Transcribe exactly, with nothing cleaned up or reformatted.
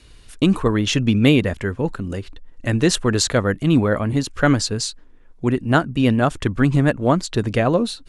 inquiry should be made after Wolkenlicht, and this were discovered anywhere on his premises, would it not be enough to bring him at once to the gallows?